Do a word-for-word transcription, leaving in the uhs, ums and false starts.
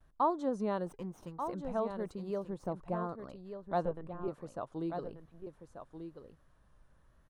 All Josiana's instincts All impelled Josiana's her to yield herself gallantly, rather than to give herself legally.